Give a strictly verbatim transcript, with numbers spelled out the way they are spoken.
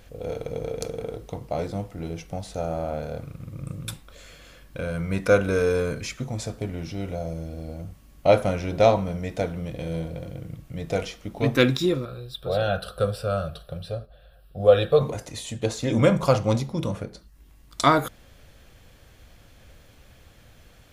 Euh, comme par exemple, je pense à euh, euh, Metal. Euh, je sais plus comment ça s'appelle le jeu là. euh, Ouais, enfin, un jeu d'armes, Metal, euh, Metal, je sais plus quoi. Metal Gear, euh, c'est pas Ouais, ça. un truc comme ça, un truc comme ça. Ou à l'époque, bah, c'était super stylé. Ou même Crash Bandicoot en fait. Ah,